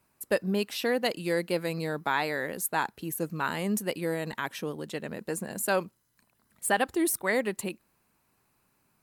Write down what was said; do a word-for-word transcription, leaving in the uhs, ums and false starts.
But make sure that you're giving your buyers that peace of mind that you're an actual legitimate business. So set up through Square to take